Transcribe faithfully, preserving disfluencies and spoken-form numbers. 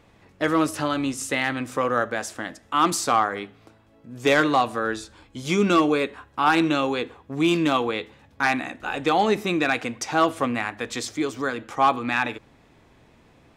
Everyone's telling me Sam and Frodo are best friends. I'm sorry. They're lovers. You know it. I know it. We know it. And the only thing that I can tell from that that just feels really problematic